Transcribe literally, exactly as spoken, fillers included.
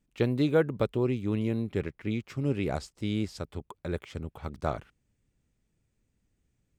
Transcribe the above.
چندی گڑھ بطور union territory چھُنہٕ ریاستی سطحُک الیکشنُک حقدار۔